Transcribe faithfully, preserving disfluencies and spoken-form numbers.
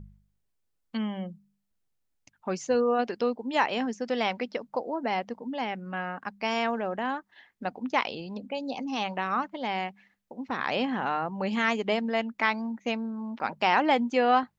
Ừm. Hồi xưa tụi tôi cũng vậy á, hồi xưa tôi làm cái chỗ cũ á bà, tôi cũng làm à, account rồi đó, mà cũng chạy những cái nhãn hàng đó, thế là cũng phải hở mười hai giờ đêm lên canh xem quảng cáo lên chưa.